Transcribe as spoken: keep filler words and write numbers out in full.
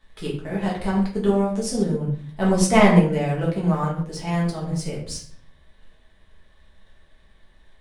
Keebler had come to the door of the saloon and was standing there looking on with his hands on his hips.